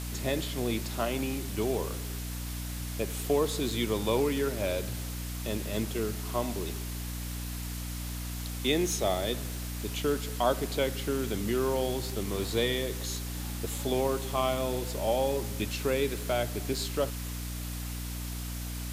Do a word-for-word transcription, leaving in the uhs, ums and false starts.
intentionally tiny door that forces you to lower your head and enter humbly. Inside, the church architecture, the murals, the mosaics, the floor tiles all betray the fact that this structure